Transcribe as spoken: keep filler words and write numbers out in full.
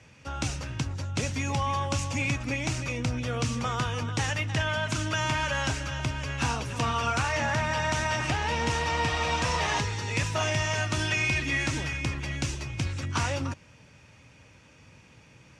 If you always keep me in your mind, and it doesn't matter how far I am, if I ever leave you, I am